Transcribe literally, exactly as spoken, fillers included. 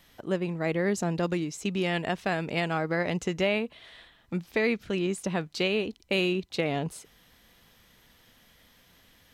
Living Writers on W C B N F M Ann Arbor. And today I'm very pleased to have J A. Jance.